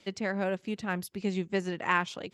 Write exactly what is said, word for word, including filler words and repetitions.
to Terre Haute a few times because you visited Ashley.